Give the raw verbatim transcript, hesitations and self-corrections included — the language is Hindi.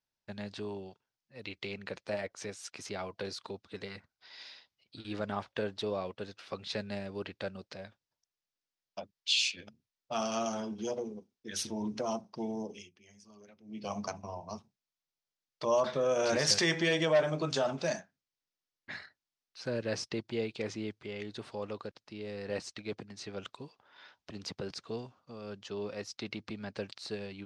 है जो रिटेन करता है एक्सेस किसी आउटर स्कोप के लिए, इवन आफ्टर जो आउटर फंक्शन है वो रिटर्न होता है। अच्छा। आ, यार इस रोल पे आपको एपीआई वगैरह पे भी काम करना होगा, तो आप जी रेस्ट सर। एपीआई के बारे में कुछ जानते हैं? सर रेस्ट एपीआई कैसी एपीआई जो फॉलो करती है रेस्ट के प्रिंसिपल को प्रिंसिपल्स को, अ, जो H T T P methods